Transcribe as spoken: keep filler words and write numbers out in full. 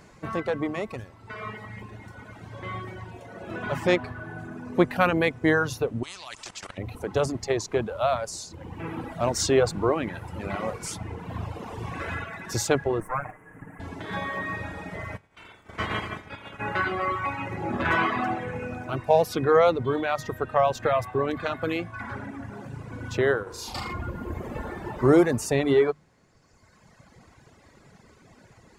I think I'd be making it. I think we kind of make beers that we like to drink. If it doesn't taste good to us, I don't see us brewing it. You know, it's it's as simple as that. I'm Paul Segura, the brewmaster for Karl Strauss Brewing Company. Cheers. Brewed in San Diego.